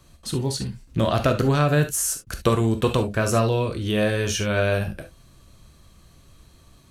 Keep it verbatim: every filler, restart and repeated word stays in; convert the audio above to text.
Súhlasím. No a tá druhá vec, ktorú toto ukázalo, je, že